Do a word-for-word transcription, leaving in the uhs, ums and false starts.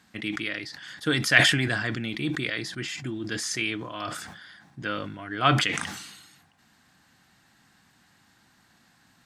A P Is. So it's actually the Hibernate A P Is which do the save of the model object.